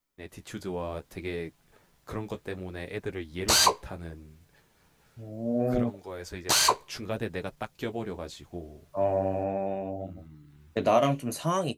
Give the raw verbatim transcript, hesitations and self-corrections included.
애티튜드와 되게 그런 것 때문에 애들을 이해를 못하는 오. 그런 거에서 이제 딱 중간에 내가 딱 껴버려가지고 어. 음, 나랑 좀 상황이